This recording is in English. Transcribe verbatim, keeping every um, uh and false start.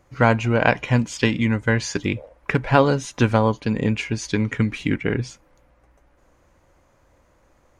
Graduate at Kent State University, Capellas developed an interest in computers.